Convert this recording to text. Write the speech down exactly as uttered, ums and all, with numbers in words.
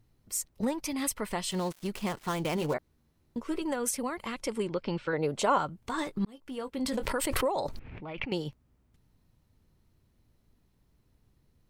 LinkedIn has professionals you can't find anywhere, including those who aren't actively looking for a new job, but might be open to the perfect role, like me.